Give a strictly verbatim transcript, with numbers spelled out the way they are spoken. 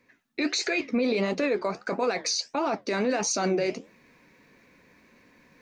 Ükskõik milline töökoht ka poleks, alati on ülesandeid.